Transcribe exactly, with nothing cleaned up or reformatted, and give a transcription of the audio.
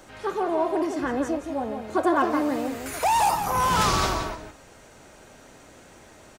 ถ้าเขารู้ว่าคุณทัชชาไม่ใช่คนเขาจะรับได้ไหม